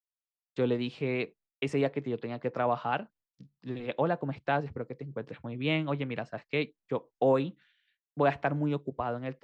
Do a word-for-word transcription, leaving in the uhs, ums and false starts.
Yo le dije, ese día que yo tenía que trabajar, le dije, hola, ¿cómo estás? Espero que te encuentres muy bien. Oye, mira, ¿sabes qué? Yo hoy voy a estar muy ocupado en el